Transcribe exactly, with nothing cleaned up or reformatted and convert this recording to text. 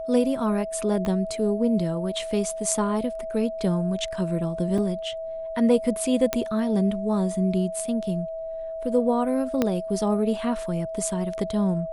Lady Aurex led them to a window which faced the side of the great dome which covered all the village, and they could see that the island was indeed sinking, for the water of the lake was already halfway up the side of the dome.